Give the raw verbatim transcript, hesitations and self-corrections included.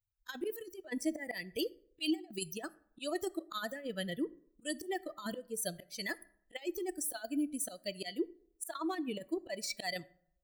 అభివృద్ధి పంచదార అంటే పిల్లల విద్య, యువతకు ఆదాయ వనరు, వృద్ధులకు ఆరోగ్య సంరక్షణ, రైతులకు సాగునీటి సౌకర్యాలు, సామాన్యులకు పరిష్కారం.